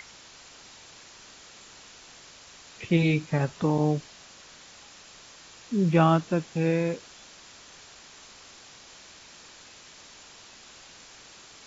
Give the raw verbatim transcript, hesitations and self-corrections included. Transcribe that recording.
ठीक है, तो जहाँ तक है